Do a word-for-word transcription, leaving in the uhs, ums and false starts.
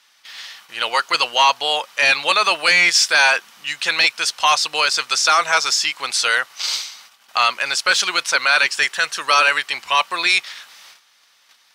You know, work with a wobble. And one of the ways that you can make this possible is if the sound has a sequencer, um, and especially with cymatics, they tend to route everything properly.